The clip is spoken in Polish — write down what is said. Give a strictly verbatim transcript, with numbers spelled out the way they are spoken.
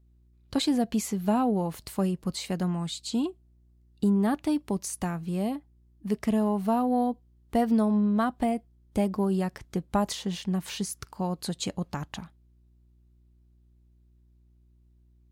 To się zapisywało w twojej podświadomości i na tej podstawie wykreowało pewną mapę tego, jak ty patrzysz na wszystko, co cię otacza.